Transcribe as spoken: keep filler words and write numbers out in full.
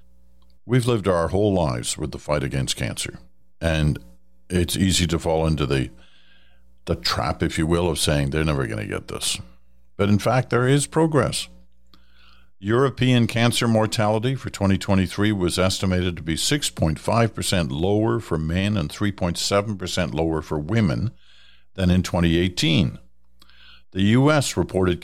We've lived our whole lives with the fight against cancer, and it's easy to fall into the the trap, if you will, of saying they're never going to get this. But in fact, there is progress. European cancer mortality for twenty twenty-three was estimated to be six point five percent lower for men and three point seven percent lower for women than in twenty eighteen. The U S reported